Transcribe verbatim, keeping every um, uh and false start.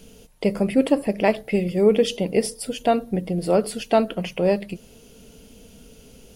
Der Computer vergleicht periodisch den Ist-Zustand mit dem Soll-Zustand und steuert gegebenenfalls